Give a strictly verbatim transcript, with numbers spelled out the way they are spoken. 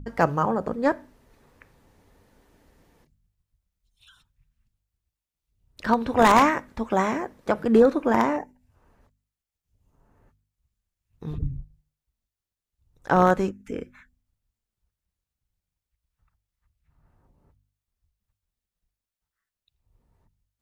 cầm máu là tốt nhất. Không, thuốc lá, thuốc lá, trong cái điếu thuốc lá. Ừm. Ờ, thì thì